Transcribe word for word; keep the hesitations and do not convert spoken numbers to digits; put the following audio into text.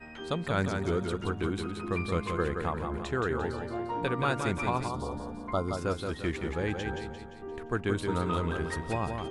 Some kinds of goods are produced from such very common materials that it might seem possible, by the substitution of agents, to produce an unlimited supply.